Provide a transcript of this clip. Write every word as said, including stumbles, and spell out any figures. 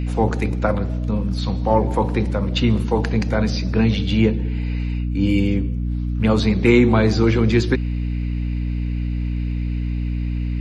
foco tem que estar no, no São Paulo, o foco tem que estar no time, o foco tem que estar nesse grande dia. E me ausentei, mas hoje é um dia especial.